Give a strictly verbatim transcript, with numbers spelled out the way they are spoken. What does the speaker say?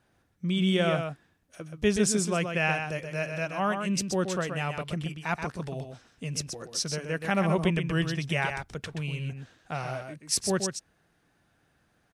media, uh, businesses like that that, that that aren't in sports right now but can be applicable in sports. So they're they're kind of hoping to bridge the gap between uh, sports